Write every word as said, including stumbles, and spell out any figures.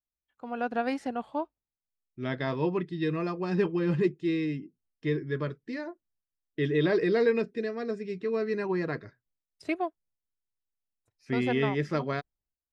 Como la otra vez y se enojó. La cagó porque llenó la weá de hueones que, que de partida. El, el, Ale- el Ale nos tiene mal, así que qué weá viene a huear acá. Sí, pues. Sí, Entonces no. y esa weá.